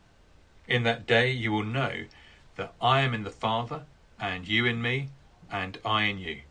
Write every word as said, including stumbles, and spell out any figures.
In that day you will know that I am in the Father, and you in me, and I in you.